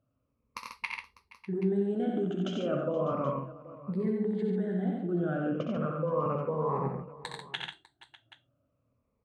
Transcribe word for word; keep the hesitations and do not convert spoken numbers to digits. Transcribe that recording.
Lumine ducu tye aboro gin ducu bene gunywalo lutino aboro aboro.